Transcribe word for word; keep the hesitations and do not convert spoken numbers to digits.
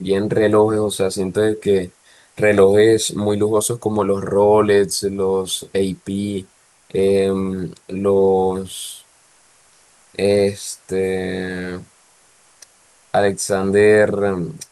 bien relojes, o sea, siento de que relojes muy lujosos como los Rolex, los A P, em, los este Alexander, em,